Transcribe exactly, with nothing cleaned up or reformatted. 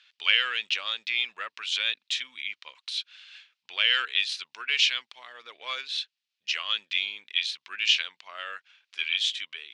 Blair and John Dean represent two epochs. Blair is the British Empire that was. John Dean is the British Empire that is to be.